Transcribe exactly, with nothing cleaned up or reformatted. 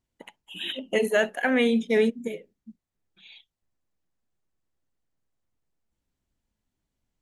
Exatamente, eu entendo.